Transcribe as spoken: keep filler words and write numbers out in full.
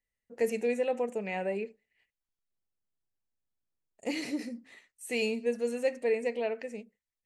Que si tuviese la oportunidad de ir. Sí, después de esa experiencia, claro que sí.